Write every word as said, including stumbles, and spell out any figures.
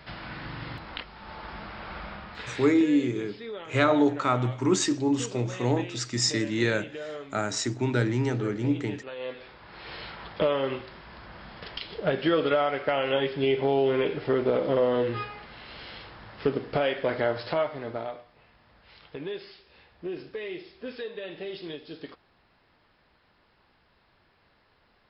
Foi realocado para os segundos confrontos, que seria a segunda linha do Olímpia. Um, I drilled it out. I got a nice neat hole in it for the um, for the pipe, like I was talking about. And this this base, this indentation is just a